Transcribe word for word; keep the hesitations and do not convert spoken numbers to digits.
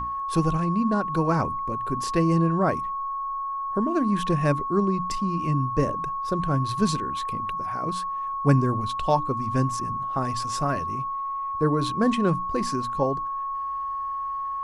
so that I need not go out, but could stay in and write. Her mother used to have early tea in bed. Sometimes visitors came to the house, when there was talk of events in high society. There was mention of places called